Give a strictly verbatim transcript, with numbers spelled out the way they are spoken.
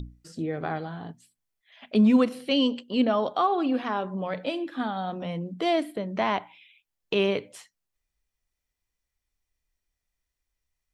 year of our lives. And you would think, you know, oh, you have more income and this and that. It